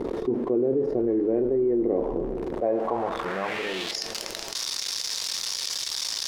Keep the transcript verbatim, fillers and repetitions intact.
Sus colores son el verde y el rojo, tal como su nombre dice.